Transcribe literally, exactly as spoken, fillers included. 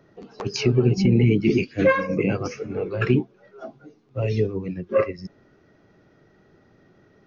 Ku kibuga cy'indege i Kanombe abafana bari bayobowe na Perezida